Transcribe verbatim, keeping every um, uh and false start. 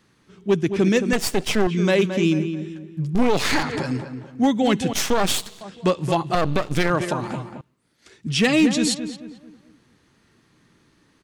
with the commitments that you're making will happen. We're going to trust but, uh, but verify. James is